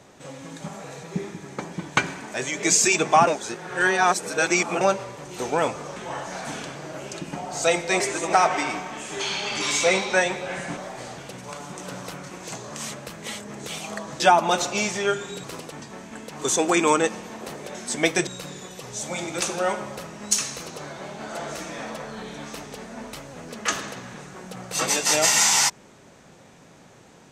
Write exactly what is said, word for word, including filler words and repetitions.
As you can see, the bottom is curiosity that even on the rim. Same things to the top bead. Do the same thing. Job much easier. Put some weight on it to make the swing this around. Bring this down.